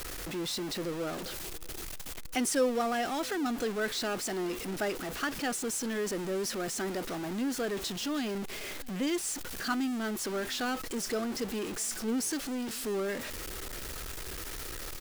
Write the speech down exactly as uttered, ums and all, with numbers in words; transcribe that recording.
abuse into the world. And so while I offer monthly workshops and I invite my podcast listeners and those who are signed up on my newsletter to join, this coming month's workshop is going to be exclusively for